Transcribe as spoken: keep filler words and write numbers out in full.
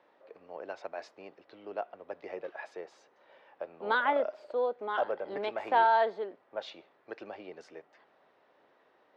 انه لها سبع سنين، قلت له لا انه بدي هيدا الاحساس انه مع الصوت مع المكساج ماشي مثل ما هي نزلت.